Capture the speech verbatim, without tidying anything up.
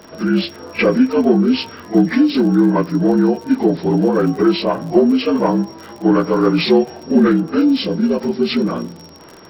Chavita Gómez, con quien se unió en matrimonio y conformó la empresa Gómez Albán, con la que realizó una intensa vida profesional.